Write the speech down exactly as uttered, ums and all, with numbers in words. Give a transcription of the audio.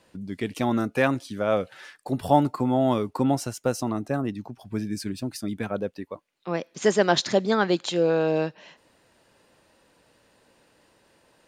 de quelqu'un en interne qui va comprendre comment, euh, comment ça se passe en interne et du coup proposer des solutions qui sont hyper adaptées, quoi. Ouais, ça, ça marche très bien avec. euh,